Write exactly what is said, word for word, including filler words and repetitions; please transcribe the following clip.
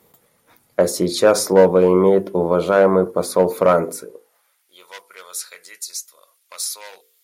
А сейчас слово имеет уважаемый посол Франции. Его Превосходительство посол